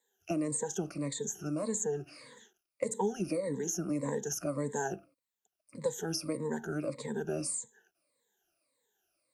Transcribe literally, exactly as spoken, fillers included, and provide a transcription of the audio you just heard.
and ancestral connections to the medicine, it's only very recently that I discovered that the first written record of cannabis